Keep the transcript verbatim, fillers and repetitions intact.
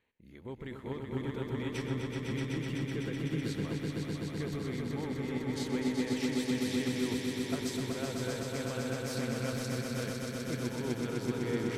Его приход будет отмечен великим катаклизмом, который молниями своими очистит землю от смрада эманаций нравственных и духовно разлагающих